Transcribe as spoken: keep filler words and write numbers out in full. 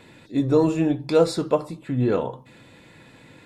et dans une classe particulière.